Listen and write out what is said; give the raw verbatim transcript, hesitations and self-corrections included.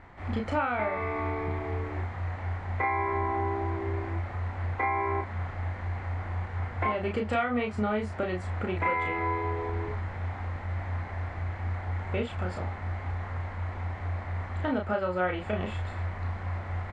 Guitar. Yeah, the guitar makes noise, but it's pretty glitchy. Fish puzzle. And the puzzle's already finished.